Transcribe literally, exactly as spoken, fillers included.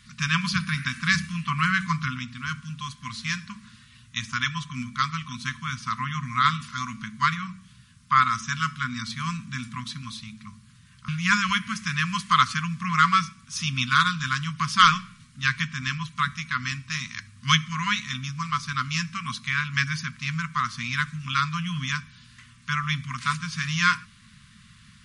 tenemos el treinta y tres punto nueve por ciento contra el veintinueve punto dos por ciento. Estaremos convocando al Consejo de Desarrollo Rural Agropecuario para hacer la planeación del próximo ciclo. Al día de hoy pues tenemos para hacer un programa similar al del año pasado, ya que tenemos prácticamente hoy por hoy el mismo almacenamiento. Nos queda el mes de septiembre para seguir acumulando lluvia, pero lo importante sería